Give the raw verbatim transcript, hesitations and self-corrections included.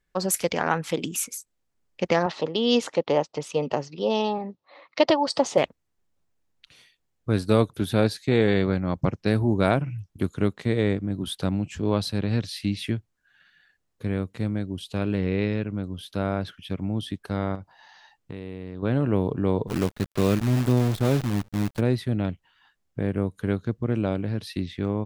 cosas que te hagan felices, que te hagas feliz, que te, te sientas bien. ¿Qué te gusta hacer? Pues Doc, tú sabes que, bueno, aparte de jugar, yo creo que me gusta mucho hacer ejercicio. Creo que me gusta leer, me gusta escuchar música. Eh, bueno, lo, lo, lo que todo el mundo, ¿sabes? Muy, muy tradicional. Pero creo que por el lado del ejercicio